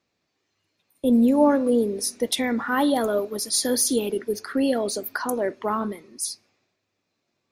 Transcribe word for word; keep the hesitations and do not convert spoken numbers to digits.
In New Orleans, the term "high yellow" was associated with Creoles of color Brahmins.